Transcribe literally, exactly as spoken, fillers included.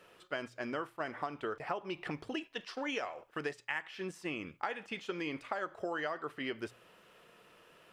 Spence and their friend Hunter to help me complete the trio for this action scene. I had to teach them the entire choreography of this